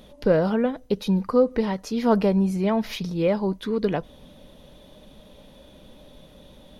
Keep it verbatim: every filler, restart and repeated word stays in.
Pearl est une coopérative organisée en filières autour de la